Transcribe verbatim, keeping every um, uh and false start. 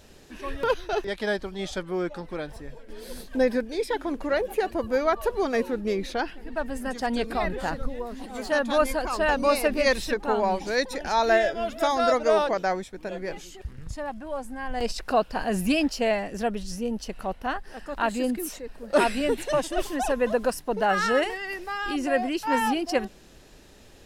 Jakie najtrudniejsze były konkurencje? Najtrudniejsza konkurencja to była, co było najtrudniejsze? Chyba wyznaczanie kąta. Trzeba było, trzeba było sobie wierszyk ułożyć, ale całą drogę układałyśmy ten wiersz. Trzeba było znaleźć kota, zdjęcie, zrobić zdjęcie kota, a więc, a więc poszłyśmy sobie do gospodarzy i zrobiliśmy zdjęcie.